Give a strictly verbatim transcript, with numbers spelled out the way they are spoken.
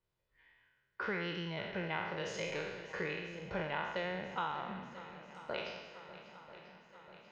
creating it, putting it out for the sake of creating, putting it out there. Um, like